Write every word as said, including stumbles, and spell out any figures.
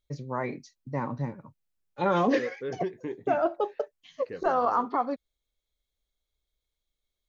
is right downtown. Um, so, so I'm probably